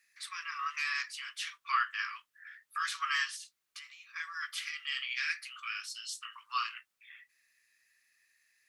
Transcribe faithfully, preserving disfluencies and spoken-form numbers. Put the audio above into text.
This one I'm gonna ask you a two-part now. First one is, did you ever attend any acting classes? Number one.